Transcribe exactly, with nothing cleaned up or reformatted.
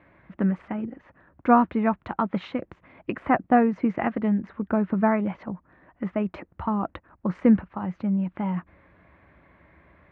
of them as sailors, drafted off to other ships, except those whose evidence would go for very little, as they took part or sympathized in the affair.